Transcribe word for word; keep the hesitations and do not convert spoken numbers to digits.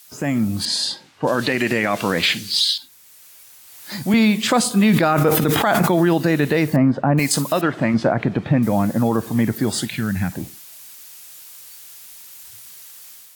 things for our day-to-day operations. We trust in you, God, but for the practical, real day-to-day things, I need some other things that I could depend on in order for me to feel secure and happy.